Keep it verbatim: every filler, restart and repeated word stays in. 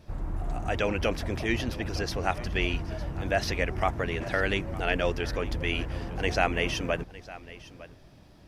I don't want to jump to conclusions because this will have to be investigated properly and thoroughly, and I know there's going to be an examination by the an examination by the